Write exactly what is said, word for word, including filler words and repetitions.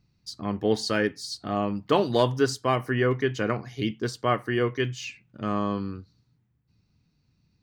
on both sites. Um, don't love this spot for Jokic. I don't hate this spot for Jokic. Um,